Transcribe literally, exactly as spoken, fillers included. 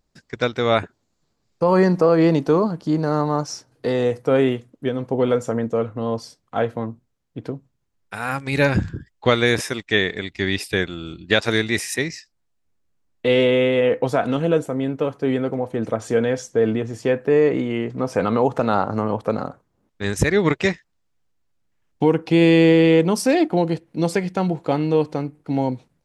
¿Qué tal te va? Todo bien, todo bien. ¿Y tú? Aquí nada más. eh, estoy viendo un poco el lanzamiento de los nuevos iPhone. ¿Y tú? Ah, mira, ¿cuál es el que el que viste? El, ¿ya salió el dieciséis? Eh, o sea, no es el lanzamiento, estoy viendo como filtraciones del diecisiete y no sé, no me gusta nada, no me gusta nada. ¿En serio? ¿Por qué? Porque, no sé, como que no sé qué están buscando, están como...